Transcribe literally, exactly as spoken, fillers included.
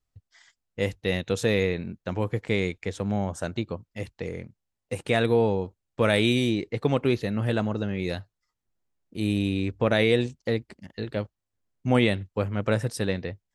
Este, entonces, tampoco es que, que somos santicos. Este, es que algo por ahí, es como tú dices, no es el amor de mi vida. Y por ahí el, el, el cap- muy bien, pues me parece excelente.